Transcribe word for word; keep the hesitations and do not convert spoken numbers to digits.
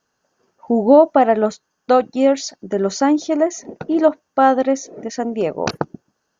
Jugó para los Dodgers de Los Ángeles y los Padres de San Diego.